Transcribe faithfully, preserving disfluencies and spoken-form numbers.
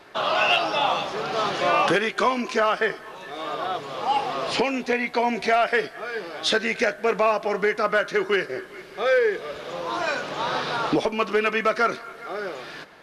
तेरी कौम क्या है, सुन तेरी कौम क्या है। सदीक अकबर बाप और बेटा बैठे हुए हैं, मोहम्मद बिन अबी बकर